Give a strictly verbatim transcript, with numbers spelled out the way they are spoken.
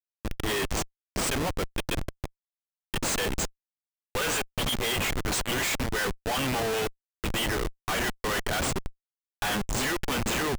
is similar but different. It says, what is a pH of a solution where one mole per liter of hydrochloric acid and zero point zero